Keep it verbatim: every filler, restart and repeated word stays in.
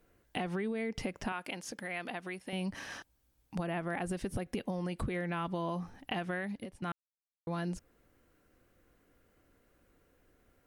everywhere, TikTok, Instagram, everything, whatever, as if it's like the only queer novel ever. It's not ones.